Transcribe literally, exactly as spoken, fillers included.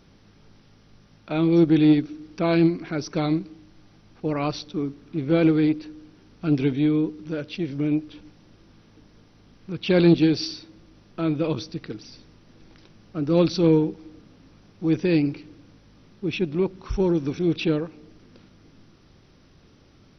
And we believe time has come for us to evaluate and review the achievement, the challenges, and the obstacles. And also, we think we should look for the future